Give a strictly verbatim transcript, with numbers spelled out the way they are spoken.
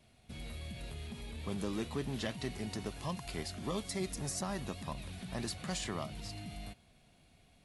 When the liquid injected into the pump case rotates inside the pump and is pressurized.